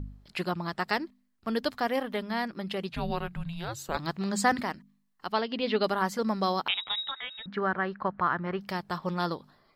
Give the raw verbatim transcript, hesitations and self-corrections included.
Juga mengatakan, menutup karir dengan menjadi juara dunia sangat mengesankan. Apalagi dia juga berhasil membawa juarai Copa America tahun lalu.